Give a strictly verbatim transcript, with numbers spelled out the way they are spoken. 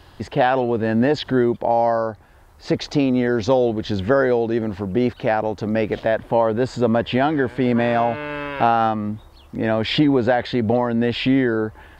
These cattle within this group are sixteen years old, which is very old even for beef cattle to make it that far. This is a much younger female. Um, you know, she was actually born this year,